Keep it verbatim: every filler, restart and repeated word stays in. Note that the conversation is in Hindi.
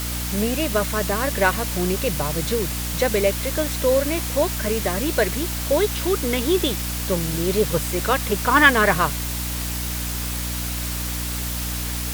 मेरे वफादार ग्राहक होने के बावजूद जब इलेक्ट्रिकल स्टोर ने थोक खरीदारी पर भी कोई छूट नहीं दी तो मेरे गुस्से का ठिकाना न रहा।